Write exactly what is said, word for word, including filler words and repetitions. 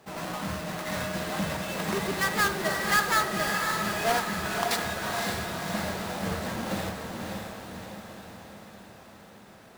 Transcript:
不要这样子，不要这样子。